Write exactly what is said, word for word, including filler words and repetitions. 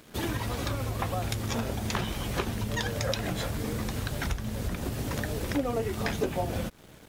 You know, like it cost the ball.